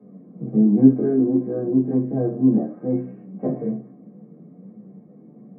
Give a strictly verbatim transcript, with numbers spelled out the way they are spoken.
The neutral, neutral, neutral charge means a fresh jacket.